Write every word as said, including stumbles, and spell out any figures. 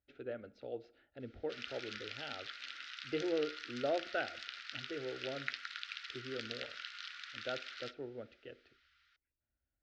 for them and solves an important problem they have, they will love that and they will want to hear more. And that's, that's where we want to get to.